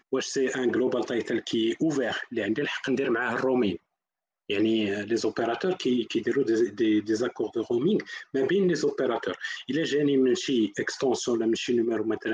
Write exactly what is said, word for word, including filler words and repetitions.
واش سي ان جلوبال تايتل كي اوفير اللي عندي الحق ندير معاه الرومين، يعني لي زوبيراتور كي كيديروا دي دي زاكور دو رومينغ ما بين لي زوبيراتور. الا جاني من شي اكستونسيون ولا من شي نيميرو مثلا